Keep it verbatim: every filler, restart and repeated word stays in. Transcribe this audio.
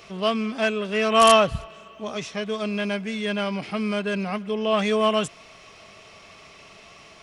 ظمأ الغراث، وأشهد أن نبينا محمدًا عبد الله ورسوله